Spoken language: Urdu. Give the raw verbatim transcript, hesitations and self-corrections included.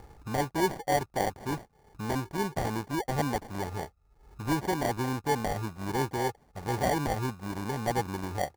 ملٹیز اور کیٹفش نمکین پانی کی اہم مچھلیاں ہیں جن سے ناظرین کو ماہی گیروں کو غذائی ماہی گیری میں مدد ملی ہے۔